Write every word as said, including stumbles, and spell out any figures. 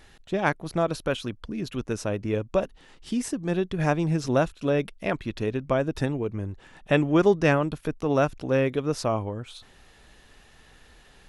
Jack was not especially pleased with this idea, but he submitted to having his left leg amputated by the Tin Woodman, and whittled down to fit the left leg of the Sawhorse.